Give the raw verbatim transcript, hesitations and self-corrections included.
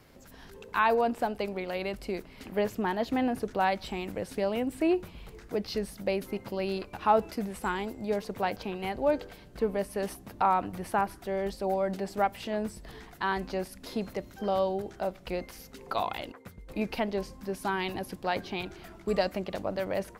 I want something related to risk management and supply chain resiliency, which is basically how to design your supply chain network to resist um, disasters or disruptions and just keep the flow of goods going. You can't just design a supply chain without thinking about the risk.